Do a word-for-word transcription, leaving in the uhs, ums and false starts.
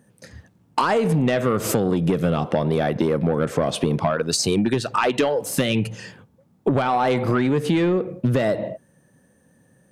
I've never fully given up on the idea of Morgan Frost being part of this team because I don't think, while I agree with you that